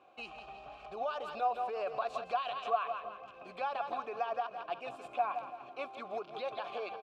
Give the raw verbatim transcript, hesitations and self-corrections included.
The world is not fair, but you gotta try. You gotta put the ladder against the sky if you would get ahead.